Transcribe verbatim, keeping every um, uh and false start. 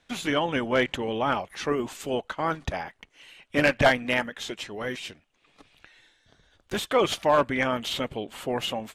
This is the only way to allow true full contact in a dynamic situation. This goes far beyond simple force on